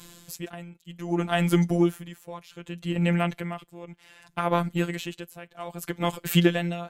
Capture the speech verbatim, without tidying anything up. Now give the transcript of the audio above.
wie ein Idol und ein Symbol für die Fortschritte, die in dem Land gemacht wurden. Aber ihre Geschichte zeigt auch, es gibt noch viele Länder,